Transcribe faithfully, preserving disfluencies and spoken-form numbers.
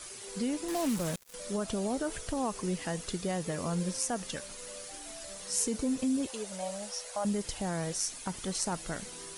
Do you remember what a lot of talk we had together on this subject? Sitting in the evenings on the terrace after supper,